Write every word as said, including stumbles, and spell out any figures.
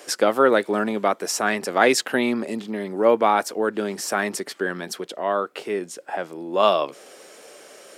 discover, like learning about the science of ice cream, engineering robots, or doing science experiments, which our kids have loved.